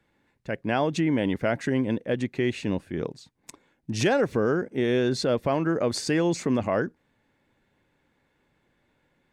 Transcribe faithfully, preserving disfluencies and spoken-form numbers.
technology, manufacturing, and educational fields. Jennifer is a founder of Sales from the Heart.